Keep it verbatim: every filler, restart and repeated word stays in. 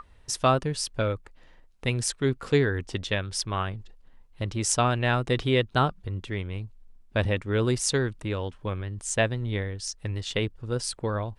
His father spoke. Things grew clearer to Jem's mind, and he saw now that he had not been dreaming, but had really served the old woman seven years in the shape of a squirrel.